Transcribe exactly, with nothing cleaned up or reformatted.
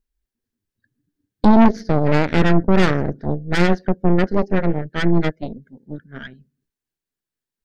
Il sole era ancora alto, ma era sprofondato dietro le montagne da tempo, ormai.